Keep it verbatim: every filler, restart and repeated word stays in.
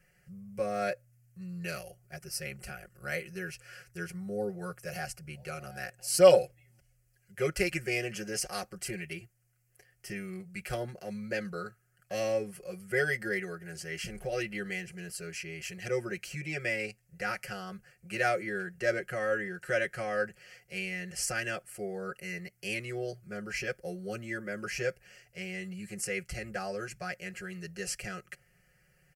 but no at the same time, right? There's there's more work that has to be done on that. So go take advantage of this opportunity to become a member of a very great organization, Quality Deer Management Association. Head over to Q D M A dot com, get out your debit card or your credit card, and sign up for an annual membership, a one-year membership, and you can save ten dollars by entering the discount